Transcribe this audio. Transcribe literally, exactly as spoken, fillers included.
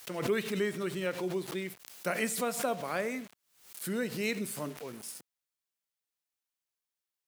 schon mal durchgelesen durch den Jakobusbrief. Da ist was dabei für jeden von uns.